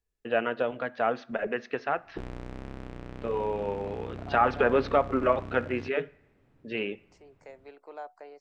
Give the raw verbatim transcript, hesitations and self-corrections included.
जाना चाहूंगा Charles Babbage के साथ। तो चार्ल्स बैबेज को आप लॉक कर दीजिए। जी। ठीक है, बिल्कुल आपका ये